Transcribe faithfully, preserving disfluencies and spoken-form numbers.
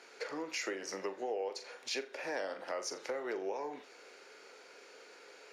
countries in the world, Japan has a very long